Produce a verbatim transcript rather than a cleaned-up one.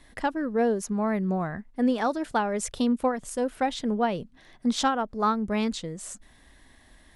cover rose more and more, and the elderflowers came forth so fresh and white, and shot up long branches.